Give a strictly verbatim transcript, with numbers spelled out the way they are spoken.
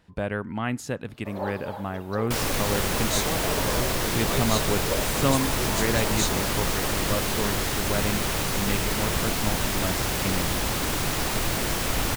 better mindset of getting rid of my rose-colored pencil. We have come up with some great ideas to incorporate the love story with the wedding and make it more personal and less human.